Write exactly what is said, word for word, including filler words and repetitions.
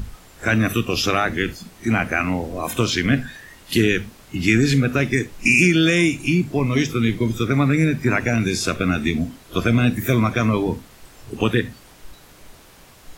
κάνει αυτό το σράκ, τι να κάνω, αυτός είμαι, και γυρίζει μετά και ή λέει ή υπονοεί στον Ιβκόβιτς, το θέμα δεν είναι τι θα κάνετε εσείς απέναντί μου, το θέμα είναι τι θέλω να κάνω εγώ. Οπότε